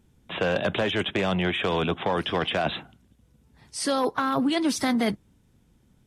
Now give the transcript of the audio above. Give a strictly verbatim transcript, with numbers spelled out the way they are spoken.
It's a, a pleasure to be on your show. I look forward to our chat. So uh, we understand that